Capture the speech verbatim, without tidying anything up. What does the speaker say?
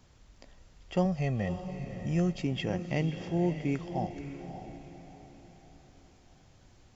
Chong Hae-man, Yeo Jin-yeon and Foo Kwik-ho.